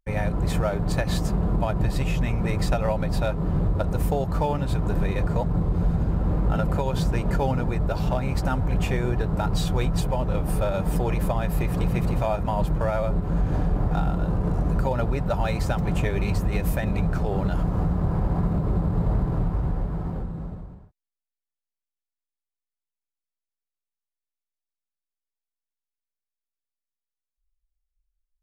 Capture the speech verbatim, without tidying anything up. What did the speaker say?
out this road test by positioning the accelerometer at the four corners of the vehicle, and of course the corner with the highest amplitude at that sweet spot of uh, forty-five, fifty, fifty-five miles per hour, uh, the corner with the highest amplitude is the offending corner.